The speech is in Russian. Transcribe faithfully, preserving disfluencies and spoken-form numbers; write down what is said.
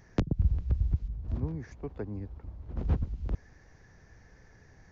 ну и что-то нету.